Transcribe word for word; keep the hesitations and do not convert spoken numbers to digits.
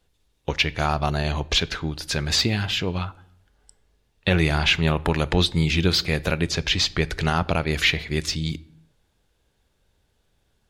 očekávaného předchůdce Mesiášova. Eliáš měl podle pozdní židovské tradice přispět k nápravě všech věcí